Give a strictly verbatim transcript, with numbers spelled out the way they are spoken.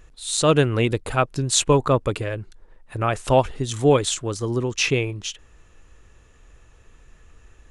Suddenly the captain spoke up again, and I thought his voice was a little changed.